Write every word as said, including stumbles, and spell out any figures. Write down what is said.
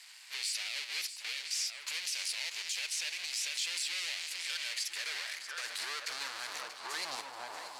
Style with Quince. Quince has all the jet-setting essentials you'll want for your next getaway, like European linen, premium linen,